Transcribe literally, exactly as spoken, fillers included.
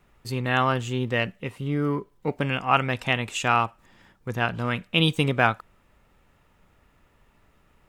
The analogy that if you open an auto mechanic shop without knowing anything about